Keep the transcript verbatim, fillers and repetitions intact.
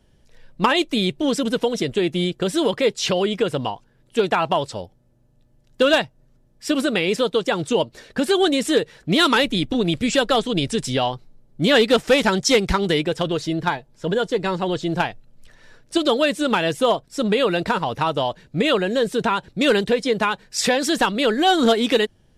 买底部是不是风险最低？可是我可以求一个什么最大的报酬，对不对？是不是每一次都这样做？可是问题是，你要买底部，你必须要告诉你自己哦，你要有一个非常健康的一个操作心态。什么叫健康操作心态？这种位置买的时候是没有人看好它的哦，没有人认识它，没有人推荐它，全市场没有任何一个人